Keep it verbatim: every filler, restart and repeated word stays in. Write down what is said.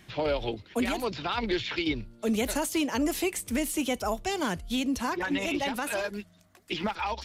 Feuerung. Und Wir jetzt, haben uns warm geschrien. Und jetzt hast du ihn angefixt. Willst du jetzt auch, Bernhard? Jeden Tag ja, nee, irgendein hab, Wasser? Ähm, ich mache auch